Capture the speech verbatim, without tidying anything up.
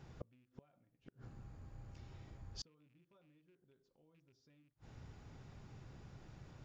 a B flat major. So in B flat major, it's always the same